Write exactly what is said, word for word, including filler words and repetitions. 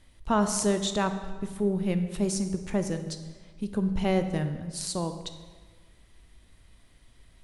Past surged up before him, facing the present. He compared them and sobbed.